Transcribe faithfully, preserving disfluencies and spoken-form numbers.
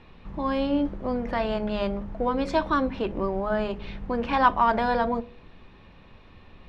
เฮ้ยมึงใจเย็นๆกูว่าไม่ใช่ความผิดมึงเว้ยมึงแค่รับออเดอร์แล้วมึง